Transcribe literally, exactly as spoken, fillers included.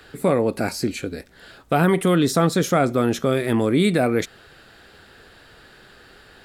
فارغ التحصیل شده و همینطور لیسانسش رو از دانشگاه اموری در رشته